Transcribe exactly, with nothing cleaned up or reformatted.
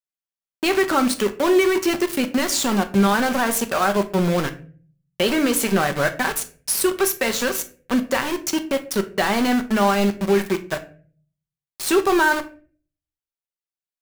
Hier bekommst du unlimitierte Fitness schon ab neununddreißig Euro pro Monat. Regelmäßig neue Workouts, Super Specials und dein Ticket zu deinem neuen Wohlfühltag. Superman!